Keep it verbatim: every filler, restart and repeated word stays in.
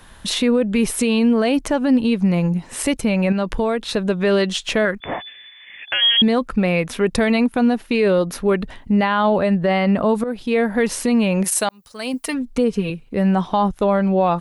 She would be seen late of an evening, sitting in the porch of the village church. Milkmaids returning from the fields would now and then overhear her singing some plaintive ditty in the hawthorn walk.